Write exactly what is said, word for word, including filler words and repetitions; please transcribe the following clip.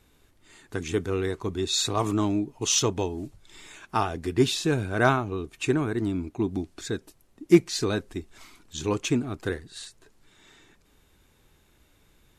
takže byl jakoby slavnou osobou. A když se hrál v činoherním klubu před x lety Zločin a trest,